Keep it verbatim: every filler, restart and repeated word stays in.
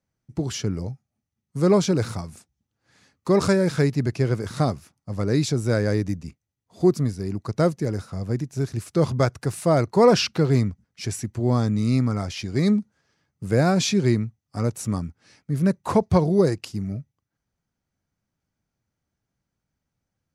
סיפור שלו, ולא של אחיו. כל חיי חייתי בקרב אחיו, אבל האיש הזה היה ידידי. חוץ מזה, אילו כתבתי על אחיו, הייתי צריך לפתוח בהתקפה על כל השקרים שסיפרו העניים על העשירים, והעשירים על עצמם. מבנה כה פרוע הקימו,